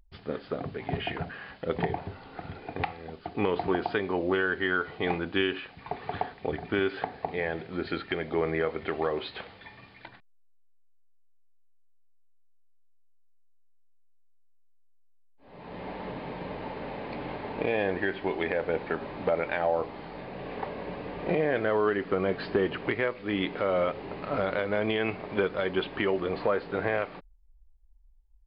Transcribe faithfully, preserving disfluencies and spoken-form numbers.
That's not a big issue. Okay, it's mostly a single layer here in the dish, like this, and this is going to go in the oven to roast. And here's what we have after about an hour. And now we're ready for the next stage. We have the uh, uh, an onion that I just peeled and sliced in half.